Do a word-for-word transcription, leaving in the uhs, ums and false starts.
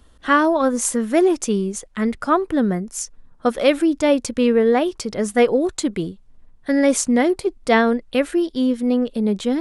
How are the civilities and compliments of every day to be related as they ought to be, unless noted down every evening in a journal?